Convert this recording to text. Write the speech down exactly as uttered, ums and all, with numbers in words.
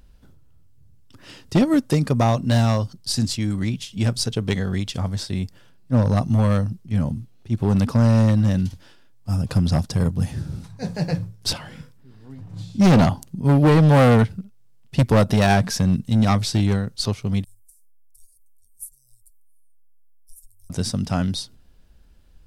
Do you ever think about now, since you reach, you have such a bigger reach, obviously, you know, a lot more, you know, people in the clan, and wow, that comes off terribly. Sorry. Reach. You know, way more people at the Axe, and, and obviously your social media. This sometimes.